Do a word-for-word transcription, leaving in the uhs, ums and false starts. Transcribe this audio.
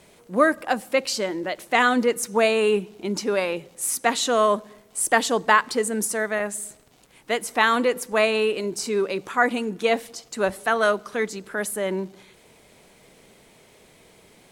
work of fiction that found its way into a special, special baptism service, that's found its way into a parting gift to a fellow clergy person.